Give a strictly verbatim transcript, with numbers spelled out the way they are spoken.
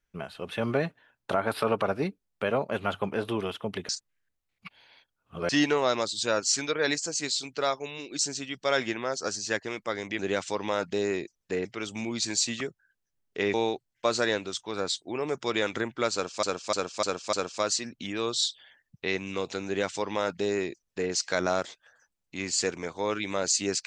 Más. Opción B, trabajas solo para ti, pero es más, com- es duro, es complicado. A ver, Sí, no, además, o sea, siendo realista, si es un trabajo muy sencillo y para alguien más, así sea que me paguen bien, tendría forma de, de, pero es muy sencillo. Eh, o pasarían dos cosas. Uno, me podrían reemplazar fa- fa- fa- fa- fácil y dos, eh, no tendría forma de, de escalar y ser mejor y más si es